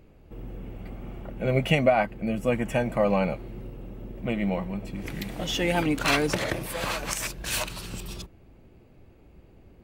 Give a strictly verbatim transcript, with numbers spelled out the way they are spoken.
And then we came back, and there's like a ten car lineup. Maybe more. One, two, three. I'll show you how many cars are in front of us.